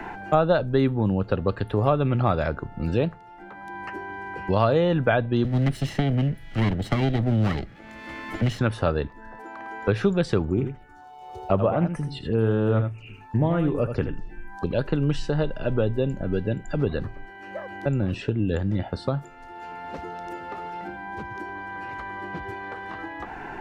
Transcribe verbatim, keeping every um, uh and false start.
هذا بيبون ووتر باكت وهذا من هذا عقب. زين وهايل بعد بيبون نفس الشيء من غير بس هايل يبون ماي مش نفس هذيل. فشو بسوي؟ ابى انتج آه ماي واكل، والاكل مش سهل ابدا ابدا ابدا. خلنا نشيل هني حصى